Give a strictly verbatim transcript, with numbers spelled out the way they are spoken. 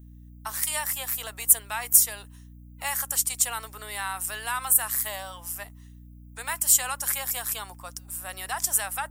הכי הכי הכי לביטס אנד בייטס של איך התשתית שלנו בנויה, ולמה זה אחר, ובאמת השאלות הכי הכי הכי עמוקות. ואני יודעת שזה עבד